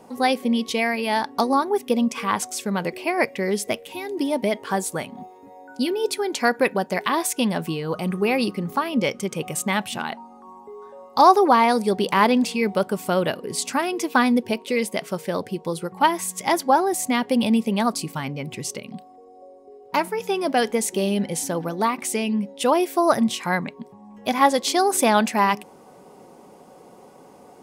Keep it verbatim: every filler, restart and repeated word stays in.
of life in each area, along with getting tasks from other characters that can be a bit puzzling. You need to interpret what they're asking of you and where you can find it to take a snapshot. All the while, you'll be adding to your book of photos, trying to find the pictures that fulfill people's requests, as well as snapping anything else you find interesting. Everything about this game is so relaxing, joyful, and charming. It has a chill soundtrack